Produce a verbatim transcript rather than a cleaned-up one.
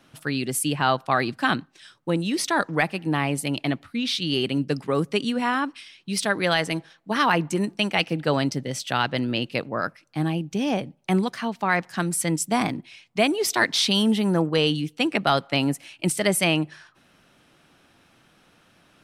for you to see how far you've come. When you start recognizing and appreciating the growth that you have, you start realizing, wow, I didn't think I could go into this job and make it work. And I did. And look how far I've come since then. Then you start changing the way you think about things instead of saying,